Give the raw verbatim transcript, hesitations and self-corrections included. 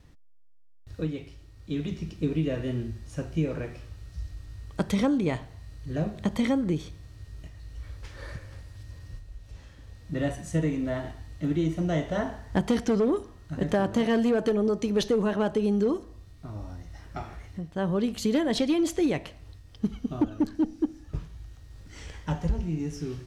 Oiek, euritik eurira den zati horrek. Aterraldia. Lau? Aterraldi. Beraz, zer egin da, euria izan da eta? Atertu du, Atertu eta aterraldi baten ondotik beste uhar bat egin du. Hori da, hori da. Eta horik ziren, aserian izteiak. Hori da. Aterraldi diozu,